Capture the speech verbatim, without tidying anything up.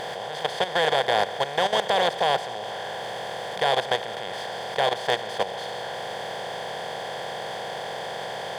This was so great about God. When no one thought it was possible, God was making peace. God was saving souls.